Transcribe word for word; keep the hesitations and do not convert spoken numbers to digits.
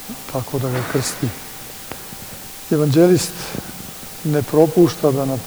tako da ga krsti. Evanđelist ne propušta da na